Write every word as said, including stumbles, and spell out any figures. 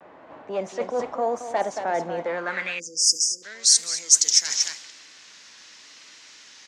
The encyclical satisfied neither Lamennais' supporters nor his detractors.